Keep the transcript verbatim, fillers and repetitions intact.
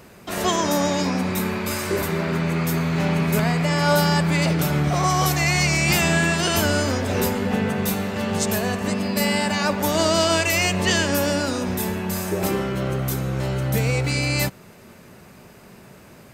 Right now I'd be holding you. There's nothing that I wouldn't do, baby.